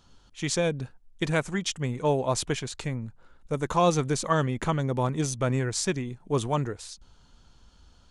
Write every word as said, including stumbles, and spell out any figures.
She said, It hath reached me, O auspicious king, that the cause of this army coming upon Isbanir city was wondrous.